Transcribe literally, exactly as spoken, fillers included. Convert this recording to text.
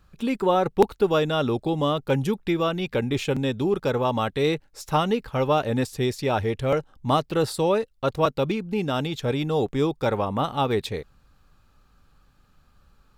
કેટલીકવાર પુખ્ત વયના લોકોમાં કંજક્ટિવાની કંડિશનને દૂર કરવા માટે સ્થાનિક હળવા એનેસ્થેસિયા હેઠળ માત્ર સોય અથવા તબીબની નાની છરીનો ઉપયોગ કરવામાં આવે છે.